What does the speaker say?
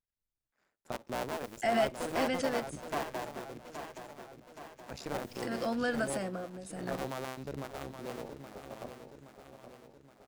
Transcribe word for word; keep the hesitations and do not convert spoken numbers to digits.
Tatlar var ya, mesela Evet, evet, alkollerde de evet. artık tatlar böyle aşırı alkol Evet, onları da sevmem mesela. aromalandırmadan güzel olur.